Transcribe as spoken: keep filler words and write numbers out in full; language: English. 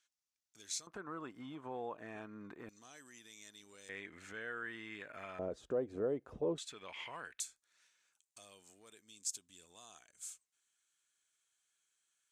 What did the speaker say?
there's something really evil, and in my reading anyway, very uh, strikes very close to the heart of what it means to be alive.